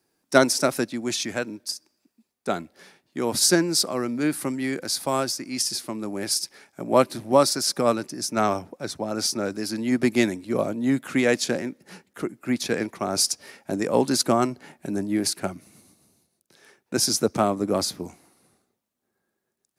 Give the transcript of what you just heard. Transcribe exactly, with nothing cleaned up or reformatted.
done stuff that you wish you hadn't done. Your sins are removed from you as far as the east is from the west. And what was as scarlet is now as white as snow. There's a new beginning. You are a new creature in, creature in Christ. And the old is gone and the new has come. This is the power of the gospel.